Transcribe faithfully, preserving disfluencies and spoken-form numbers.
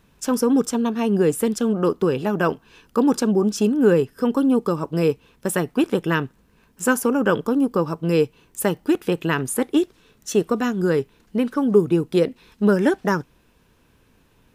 Trong số một trăm năm mươi hai người dân trong độ tuổi lao động, có một trăm bốn mươi chín người không có nhu cầu học nghề và giải quyết việc làm. Do số lao động có nhu cầu học nghề, giải quyết việc làm rất ít, chỉ có ba người nên không đủ điều kiện mở lớp đào